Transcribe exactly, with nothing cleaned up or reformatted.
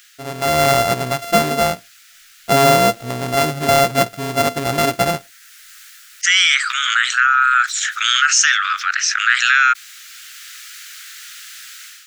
Sí, es como una isla, como una selva, parece una isla